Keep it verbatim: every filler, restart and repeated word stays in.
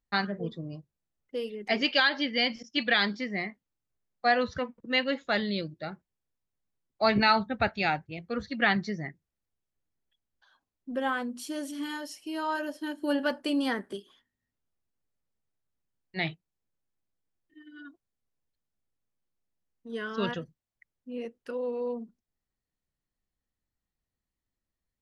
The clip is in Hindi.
ध्यान से पूछूंगी। ठीक है ठीक। ऐसी क्या चीजें हैं जिसकी ब्रांचेस हैं पर उसका में कोई फल नहीं उगता, और ना उसमें पत्तियां आती हैं, पर उसकी ब्रांचेस हैं। ब्रांचेस हैं उसकी और उसमें फूल पत्ती नहीं आती। नहीं। यार, सोचो। ये तो